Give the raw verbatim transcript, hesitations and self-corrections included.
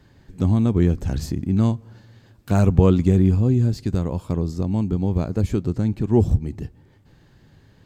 ها نباید ترسید. اینا غربالگری هایی هست که در آخر الزمان به ما وعده شد دادن که رخ میده.